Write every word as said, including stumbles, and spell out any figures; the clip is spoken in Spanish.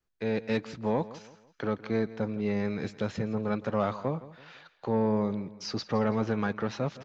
Eh, Xbox creo que también está haciendo un gran trabajo con sus programas de Microsoft